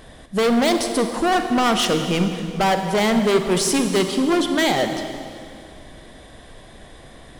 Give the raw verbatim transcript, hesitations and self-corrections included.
They meant to court-martial him, but then they perceived that he was mad.